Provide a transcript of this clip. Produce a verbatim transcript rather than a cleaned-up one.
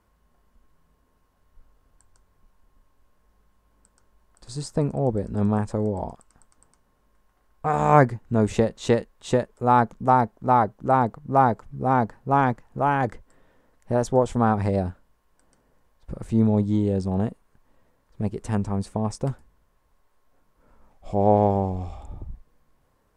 Does this thing orbit no matter what? Ugh! No, shit, shit, shit. Lag, lag, lag, lag, lag, lag, lag, lag. Okay, let's watch from out here. Let's put a few more years on it. Let's make it ten times faster. Oh.